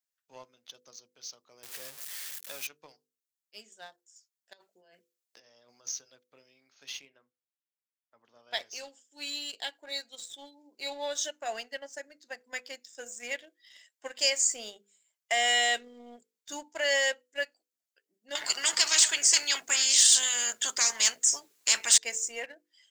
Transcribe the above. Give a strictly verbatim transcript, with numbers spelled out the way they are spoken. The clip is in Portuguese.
provavelmente já estás a pensar qual é que é, é o Japão. Exato, calculei. É uma cena que para mim fascina-me. A verdade é Bem, essa. Eu fui à Coreia do Sul, eu ao Japão, ainda não sei muito bem como é que é de fazer, porque é assim, hum, tu para, para nunca, nunca vais conhecer nenhum país uh, totalmente, é para esquecer,